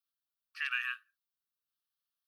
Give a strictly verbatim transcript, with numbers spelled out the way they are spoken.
คืออะไรฮะ